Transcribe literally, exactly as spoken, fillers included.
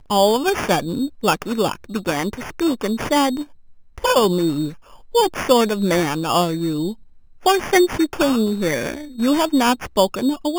All of a sudden, Lucky Luck began to speak and said, "Tell me, what sort of man are you? For since you came here, you have not spoken a